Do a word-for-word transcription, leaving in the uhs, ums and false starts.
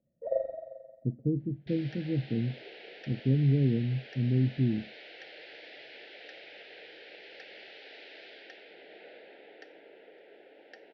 The closest frames of reference are Glen Rowan and Mayhew.